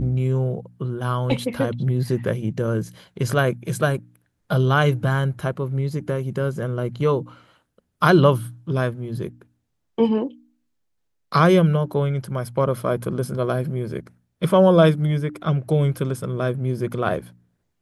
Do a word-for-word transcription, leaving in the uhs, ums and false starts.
new lounge type music that he does. It's like it's like a live band type of music that he does. And like, yo, I love live music. hmm I am not going into my Spotify to listen to live music. If I want live music, I'm going to listen to live music live.